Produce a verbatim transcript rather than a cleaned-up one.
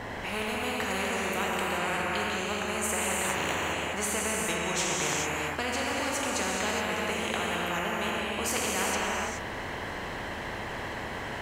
भेड़े में घरेलू विवाद के दौरान एक युवक ने जहर खा लिया, जिससे वह बेहोश हो गया। परिजनों को इसकी जानकारी मिलते ही आनंद फानन में उसे इलाज